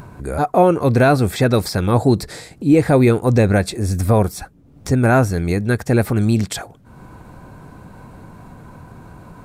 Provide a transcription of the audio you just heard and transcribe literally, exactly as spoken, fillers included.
a on od razu wsiadał w samochód i jechał ją odebrać z dworca. Tym razem jednak telefon milczał.